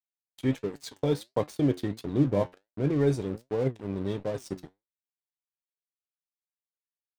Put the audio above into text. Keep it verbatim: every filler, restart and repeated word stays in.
Due to its close proximity to Lubbock, many residents work in the nearby city.